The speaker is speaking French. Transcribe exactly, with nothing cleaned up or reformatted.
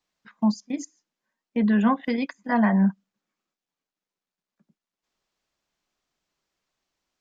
Francis et de Jean-Félix Lalanne.